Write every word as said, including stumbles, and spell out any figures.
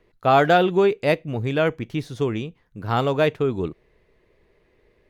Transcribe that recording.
কাঁড়ডাল গৈ এক মহিলাৰ পিঠি চুঁচৰি ঘাঁ লগাই থৈ গল